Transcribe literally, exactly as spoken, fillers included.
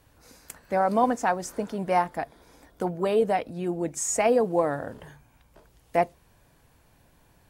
There are moments I was thinking back at the way that you would say a word that